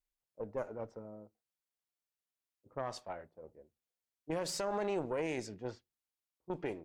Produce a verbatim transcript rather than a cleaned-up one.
A de- that's a, a Crossfire token. You have so many ways of just pooping